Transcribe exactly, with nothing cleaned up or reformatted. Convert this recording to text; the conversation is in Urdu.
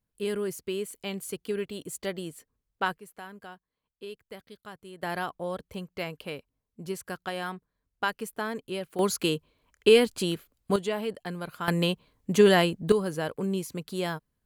Arrow space and security studies Pakistan کا ایک تحقیقاتی ادارہ اور تھنک ٹینک ہے جس کا قیام پاکستان ایئر فورس کے ایئر چیف مجاہد انور خان نے جولائی دو ہزار انیس میں کیا ۔